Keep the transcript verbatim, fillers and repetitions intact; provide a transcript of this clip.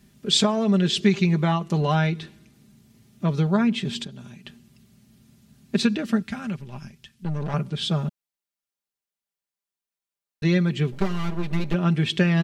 But Solomon is speaking about the light of the righteous tonight. It's a different kind of light than the light of the sun. The image of God, we need to understand